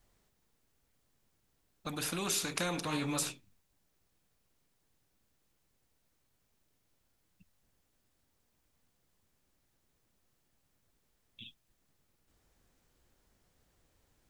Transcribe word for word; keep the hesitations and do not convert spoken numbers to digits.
طب الفلوس كام طيب مثلا؟